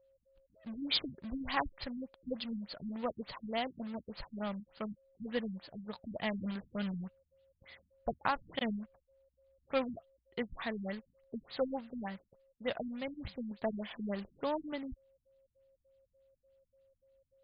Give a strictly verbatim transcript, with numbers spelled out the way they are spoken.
we should we have to make judgments on what is halal and what is haram from evidence of the Quran and the Sunnah. But often, for what is halal, it's so vast. There are many things that are halal, so many